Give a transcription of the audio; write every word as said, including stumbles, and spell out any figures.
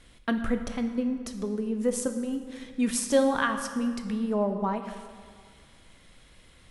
And pretending to believe this of me, you still ask me to be your wife?